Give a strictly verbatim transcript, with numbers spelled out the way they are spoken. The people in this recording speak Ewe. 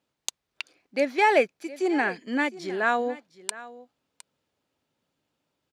Ɖevia le titina na dzilawo.